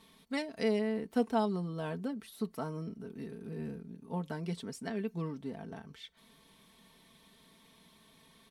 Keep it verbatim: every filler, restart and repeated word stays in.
Ve e, Tatavlalılar da sultanın e, oradan geçmesinden öyle gurur duyarlarmış.